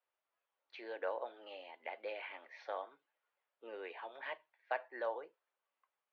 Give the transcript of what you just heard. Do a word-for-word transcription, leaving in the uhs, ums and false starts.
Chưa đổ ông nghè đã đe hàng xóm, người hống hách phách lối.